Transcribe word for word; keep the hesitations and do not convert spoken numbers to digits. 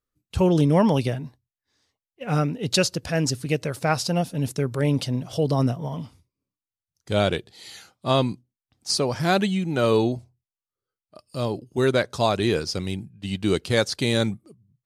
totally normal again. Um, it just depends if we get there fast enough and if their brain can hold on that long. Got it. Um, so how do you know uh, where that clot is? I mean, do you do a CAT scan